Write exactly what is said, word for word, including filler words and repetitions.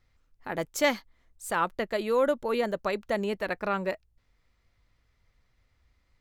அடச்சே, சாப்பிட்ட கையோடு போய் அந்த பைப் தண்ணிய திறக்கறாங்க.